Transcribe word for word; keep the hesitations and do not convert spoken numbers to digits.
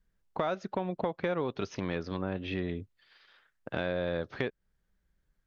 quase como qualquer outro, assim mesmo, né? De, é, porque